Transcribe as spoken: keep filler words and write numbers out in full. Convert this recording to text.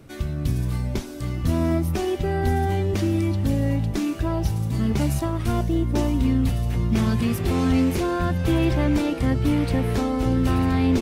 As they burned, it hurt because I was so happy for you. Now these points of data make a beautiful line.